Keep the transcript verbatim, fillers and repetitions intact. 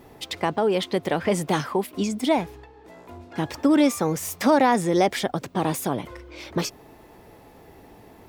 Kapał jeszcze trochę z dachów i z drzew. Kaptury są sto razy lepsze od parasolek. Ma